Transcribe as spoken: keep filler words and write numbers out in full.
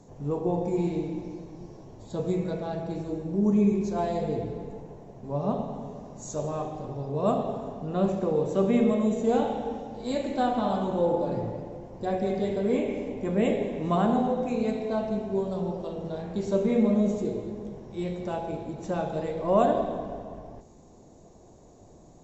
लोगों की सभी प्रकार की जो बुरी इच्छाएं हैं वह समाप्त हो, वह नष्ट हो, सभी मनुष्य एकता का अनुभव करें। क्या कहते हैं कवि कि भाई मानवों की एकता की पूर्ण हो कल्पना है कि सभी मनुष्य एकता की इच्छा करें और